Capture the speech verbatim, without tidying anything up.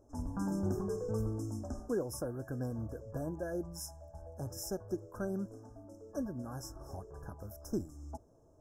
We also recommend Band-Aids, antiseptic cream, and a nice hot cup of tea.